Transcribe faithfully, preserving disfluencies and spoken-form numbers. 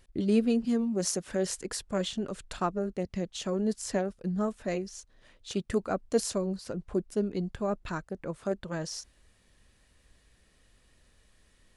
Leaving him with the first expression of trouble that had shown itself in her face, she took up the songs and put them into a pocket of her dress.